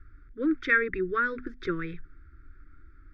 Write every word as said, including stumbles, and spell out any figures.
Won't Jerry be wild with joy?